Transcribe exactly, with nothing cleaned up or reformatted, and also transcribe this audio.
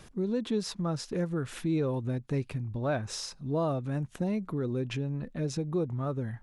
Religious must ever feel that they can bless, love, and thank religion as a good mother.